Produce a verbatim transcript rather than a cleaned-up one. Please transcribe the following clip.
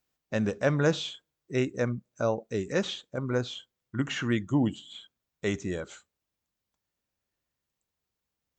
En de EMLES, E M L E S, EMLES Luxury Goods E T F.